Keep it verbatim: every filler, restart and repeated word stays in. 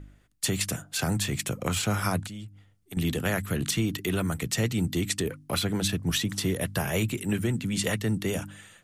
tekster, sangtekster, og så har de en litterær kvalitet, eller man kan tage dine digte, og så kan man sætte musik til, at der ikke nødvendigvis er den der